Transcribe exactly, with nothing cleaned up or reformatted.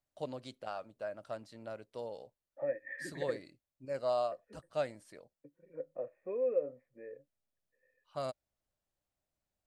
このギターみたいな感じになると、はい。すごい値が高いんですよ。あ、そうなんですね。はい。